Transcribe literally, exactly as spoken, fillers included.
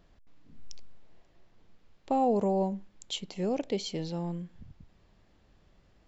пуаро четвертый сезон